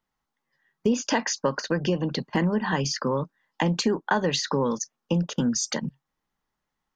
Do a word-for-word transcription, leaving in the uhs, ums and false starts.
These textbooks were given to Penwood High School and two other schools in Kingston.